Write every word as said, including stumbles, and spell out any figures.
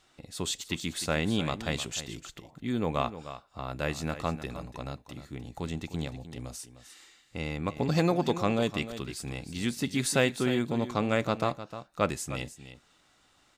組織的負債にまあ対処していくというのが大事な観点なのかなっていうふうに個人的には思っています。えーまあ、この辺のことを考えていくとですね、技術的負債というこの考え方がですね、